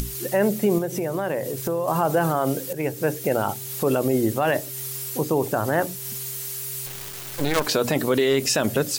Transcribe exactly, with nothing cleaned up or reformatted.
En timme senare så hade han resväskorna fulla med givare och så åkte han hem. Det är också, jag tänker på det exemplet